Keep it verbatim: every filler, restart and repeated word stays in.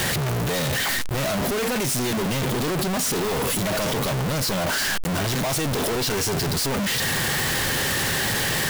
で、ね、あの高齢化率で言うとね、驚きますけど、田舎とかもね、そのななじゅっパーセント 高齢者ですって言うとすごい